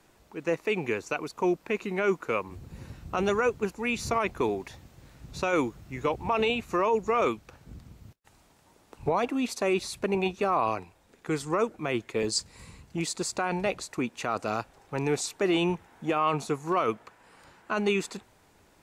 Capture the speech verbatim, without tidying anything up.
with their fingers. That was called picking oakum, and the rope was recycled, so you got money for old rope. Why do we say spinning a yarn? Because rope makers used to stand next to each other when they were spinning yarns of rope, and they used to